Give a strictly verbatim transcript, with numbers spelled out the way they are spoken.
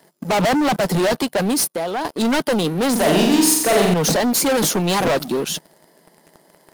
Bevem la patriòtica mistela i no tenim més deliris que la innocència de somiar rotllos.